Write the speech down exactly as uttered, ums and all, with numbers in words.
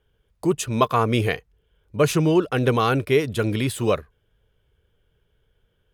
کچھ مقامی ہیں، بشمول انڈمان کے جنگلی سؤر۔